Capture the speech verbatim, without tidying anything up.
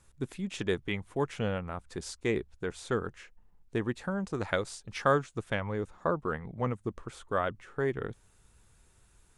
The fugitive being fortunate enough to escape their search, they returned to the house and charged the family with harboring one of the proscribed traitors.